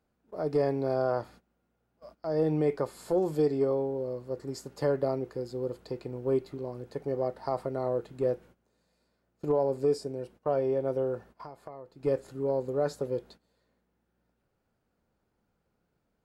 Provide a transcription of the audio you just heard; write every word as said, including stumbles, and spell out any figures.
again, uh, I didn't make a full video of at least the teardown because it would have taken way too long. It took me about half an hour to get through all of this, and there's probably another half hour to get through all the rest of it.